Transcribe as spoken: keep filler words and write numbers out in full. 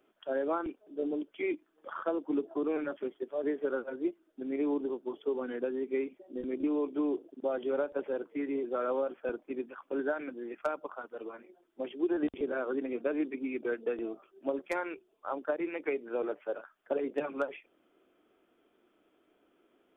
طالبان د ملکی خلکو له کورونو په استفاده سره راځي د ملي اردو په پوسټو باندې ډزې کوي د ملي اردو باجوړه سرتیري زړور سرتیري د خپل ځان د دفاع په خاطر باندې مجبور دي چې دا غوډه کې ډزې بګي په ډزې وکړي ملکان همکاري نه کوي د دولت سره کله ایجاب لاشي